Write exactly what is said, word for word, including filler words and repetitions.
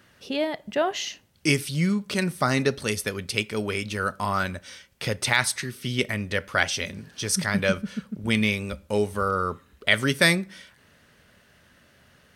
here, Josh? If you can find a place that would take a wager on catastrophe and depression, just kind of winning over everything,